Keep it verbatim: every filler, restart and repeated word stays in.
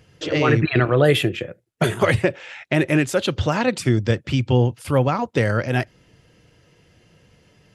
you want to be in a relationship. You know? and and it's such a platitude that people throw out there. And I